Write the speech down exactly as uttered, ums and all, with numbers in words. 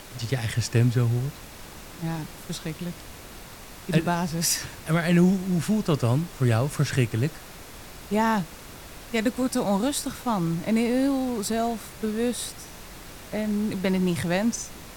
Dat je je eigen stem zo hoort? Ja, verschrikkelijk. In de en, basis. En, maar, en hoe, hoe voelt dat dan voor jou? Verschrikkelijk? Ja, ja, ik word er onrustig van. En heel zelfbewust. En ik ben het niet gewend.